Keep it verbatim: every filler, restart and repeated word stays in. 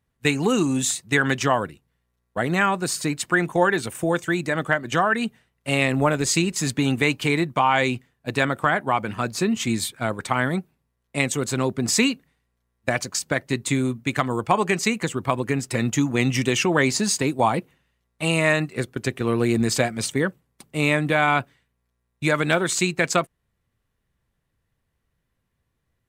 they lose their majority. Right now, the state Supreme Court is a four three Democrat majority, and one of the seats is being vacated by a Democrat, Robin Hudson. She's uh, retiring, and so it's an open seat. That's expected to become a Republican seat because Republicans tend to win judicial races statewide, and is particularly in this atmosphere. And uh, you have another seat that's up.